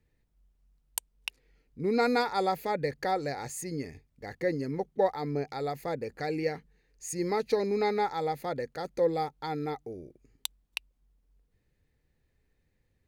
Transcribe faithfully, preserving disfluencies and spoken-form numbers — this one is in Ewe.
Nunana alafa ɖeka le asinye, gake nyemekpɔ ame alafa ɖekalia si matsɔ nunana alafa ɖeka tɔ la ana o.